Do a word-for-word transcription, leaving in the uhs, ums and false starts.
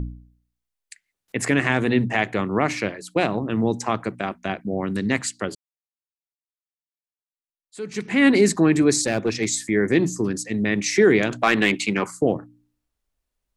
It's going to have an impact on Russia as well, and we'll talk about that more in the next presentation. So Japan is going to establish a sphere of influence in Manchuria by nineteen oh four.